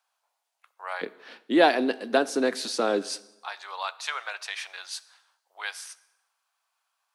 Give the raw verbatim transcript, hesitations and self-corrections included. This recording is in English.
Right. Yeah, and that's an exercise I do a lot too in meditation, is with